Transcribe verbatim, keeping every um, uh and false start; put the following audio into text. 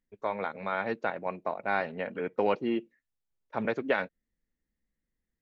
กองหลังมาให้จ่ายบอลต่อได้ อย่างเงี้ย หรือตัวที่ทำได้ทุกอย่าง